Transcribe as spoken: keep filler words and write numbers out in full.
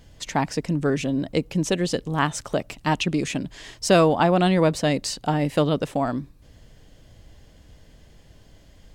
tracks a conversion. It considers it last click attribution. So I went on your website, I filled out the form.